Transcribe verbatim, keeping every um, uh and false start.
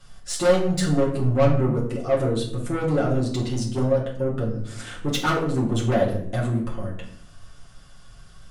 staying to look in wonder with the others before the others did his gillet open, which outwardly was red in every part.